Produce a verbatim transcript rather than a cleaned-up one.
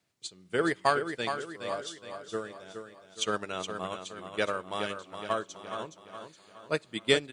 some very hard very things hard for us during that Sermon on the Mount to get our minds and hearts around. I'd like to begin